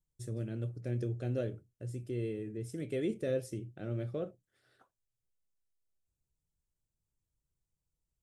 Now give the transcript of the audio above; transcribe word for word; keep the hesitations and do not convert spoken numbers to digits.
Entonces, bueno, ando justamente buscando algo. Así que decime qué viste, a ver si a lo mejor.